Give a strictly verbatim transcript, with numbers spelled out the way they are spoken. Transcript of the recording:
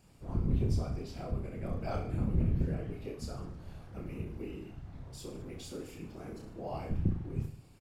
on wickets like this, how we're going to go about it and how we're going to create wickets. Um, I mean, we sort of mixed through a few plans of wide with